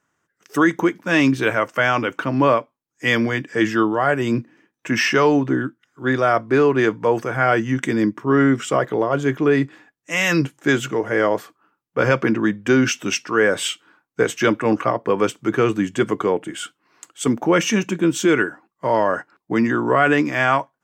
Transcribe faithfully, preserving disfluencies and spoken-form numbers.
Three quick things that I have found have come up, and when, as you're writing, to show the reliability of both how you can improve psychologically and physical health by helping to reduce the stress that's jumped on top of us because of these difficulties. Some questions to consider are, when you're writing out